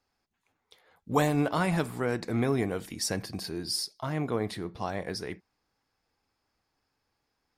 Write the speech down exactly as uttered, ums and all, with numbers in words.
When I have read a million of these sentences, I am going to apply it as a